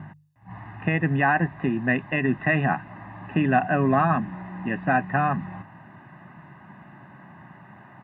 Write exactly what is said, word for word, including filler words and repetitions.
Kedem Yadasti me eduteha, Kila Olam, Yasatam.